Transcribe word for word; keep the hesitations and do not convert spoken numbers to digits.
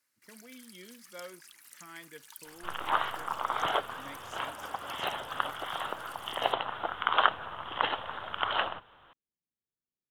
Can we use those kind of tools to make sense of what's happening?